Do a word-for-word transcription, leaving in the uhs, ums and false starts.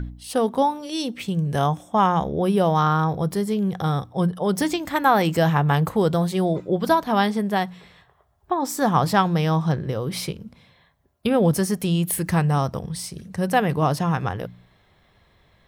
手工艺品的话，我有啊，我最近呃，我我最近看到了一个还蛮酷的东西，我我不知道台湾现在貌似好像没有很流行，因为我这是第一次看到的东西，可是在美国好像还蛮流行。